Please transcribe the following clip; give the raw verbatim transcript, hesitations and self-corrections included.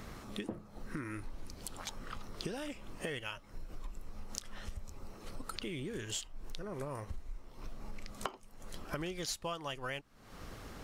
Did, hmm. Did I? Maybe not. What could you use? I don't know. I mean, you could spawn like random.